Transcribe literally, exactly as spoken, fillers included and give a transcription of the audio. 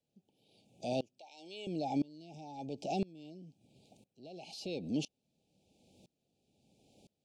التعاميم اللي عملناها عم بتأمن للحساب مش